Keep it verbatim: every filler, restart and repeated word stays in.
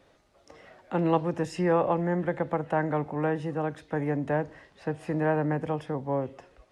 En la votació, el membre que pertanga al col·legi de l'expedientat s'abstindrà d'emetre el seu vot.